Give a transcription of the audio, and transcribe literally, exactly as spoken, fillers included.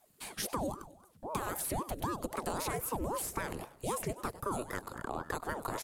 Что? Да, все это долго продолжаться не стали. Если такую какао, как вам кажется.